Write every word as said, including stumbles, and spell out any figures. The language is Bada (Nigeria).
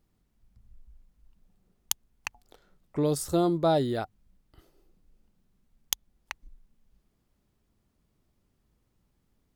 Klosam baya